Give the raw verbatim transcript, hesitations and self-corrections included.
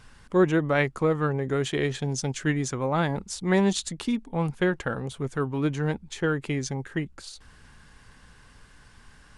Borgia, by clever negotiations and treaties of alliance, managed to keep on fair terms with her belligerent Cherokees and Creeks.